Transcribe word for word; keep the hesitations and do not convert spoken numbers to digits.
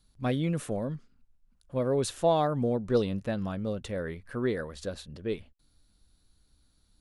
My uniform, however, was far more brilliant than my military career was destined to be.